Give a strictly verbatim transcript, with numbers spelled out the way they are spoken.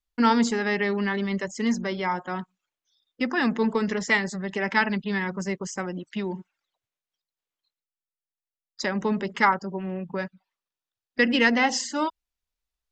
un uomo c'è da avere un'alimentazione sbagliata. Che poi è un po' un controsenso perché la carne prima era la cosa che costava di più, cioè è un po' un peccato comunque. Per dire adesso.